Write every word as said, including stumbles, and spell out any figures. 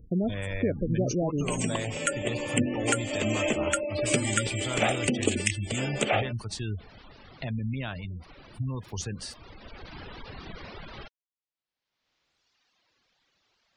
Så nok øh, styr på den der hjerte. Men med det bedste for de borgerlige i Danmark var, og så kan vi ligesom så have været til, ligesom givet Socialdemokratiet er med mere end hundrede procent